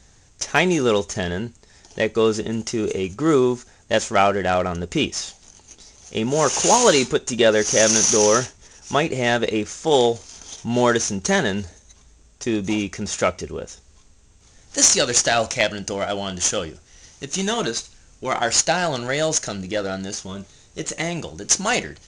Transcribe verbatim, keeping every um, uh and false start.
tiny little tenon that goes into a groove that's routed out on the piece. A more quality put together cabinet door might have a full mortise and tenon to be constructed with. This is the other style cabinet door I wanted to show you. If you noticed, where our stile and rails come together on this one, it's angled, it's mitered.